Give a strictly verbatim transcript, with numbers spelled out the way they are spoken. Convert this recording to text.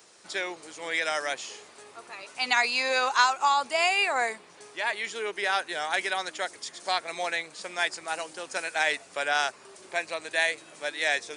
Two is when we get our rush. Okay. And are you out all day or? Yeah, usually we'll be out. You know, I get on the truck at six o'clock in the morning. Some nights I'm not home till ten at night, but uh, depends on the day. But yeah, so